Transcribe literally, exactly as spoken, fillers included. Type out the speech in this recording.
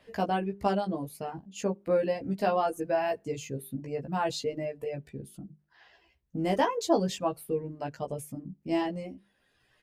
kadar bir paran olsa, çok böyle mütevazi bir hayat yaşıyorsun diyelim, her şeyini evde yapıyorsun. Neden çalışmak zorunda kalasın? Yani